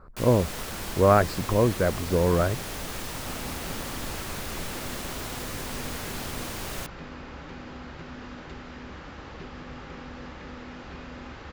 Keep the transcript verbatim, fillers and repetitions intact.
Oh, well, I suppose that was all right.